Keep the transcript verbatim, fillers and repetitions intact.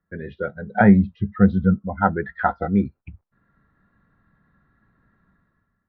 Minister and aide to President Mohammad Khatami.